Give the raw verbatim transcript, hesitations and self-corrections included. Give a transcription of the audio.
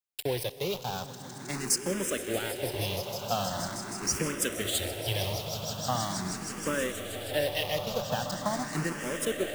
toys that they have, and it's almost like laughably uh, points of vision, you know. Um, but I, I I think that that's a problem, and then also the